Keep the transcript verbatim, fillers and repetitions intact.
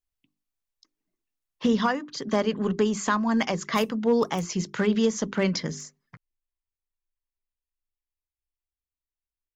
He hoped that it would be someone as capable as his previous apprentice.